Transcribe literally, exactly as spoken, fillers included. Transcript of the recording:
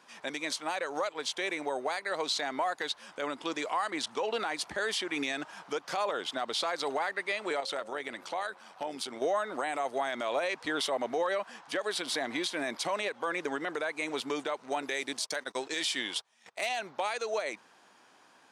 and begins tonight at Rutledge Stadium, where Wagner hosts San Marcos. That will include the Army's Golden Knights parachuting in the colors. Now, besides the Wagner game, we also have Reagan and Clark, Holmes and Warren, Randolph Y M L A, Pearsall Memorial, Jefferson Sam Houston, and Tony at Bernie. Remember, that game was moved up one day due to technical issues. And by the way,